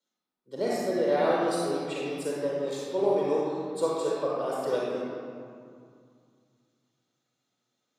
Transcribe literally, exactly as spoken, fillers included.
Dnes tedy reálně stojí pšenice téměř polovinu, co před patnácti lety.